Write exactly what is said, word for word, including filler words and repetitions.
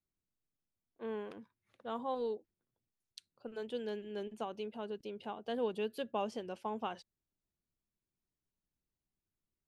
嗯，然后可能就能能早订票就订票，但是我觉得最保险的方法是